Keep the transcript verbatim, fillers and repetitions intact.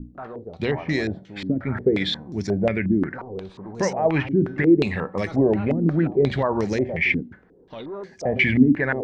There she is, sucking face with another dude. Bro, I was just dating her. Like, we were one week into our relationship. And she's making out